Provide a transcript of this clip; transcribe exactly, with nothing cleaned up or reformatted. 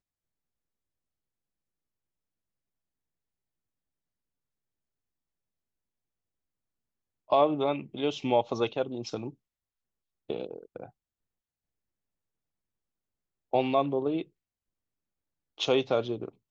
Abi ben biliyorsun muhafazakar bir insanım. Ee, ondan dolayı çayı tercih ediyorum.